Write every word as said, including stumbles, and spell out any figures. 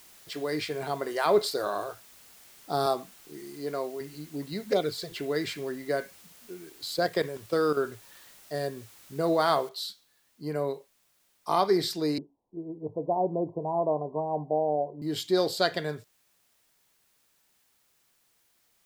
situation and how many outs there are. Um, you know, when, you, when you've got a situation where you got second and third and no outs, you know, obviously if a guy makes an out on a ground ball, you're still second and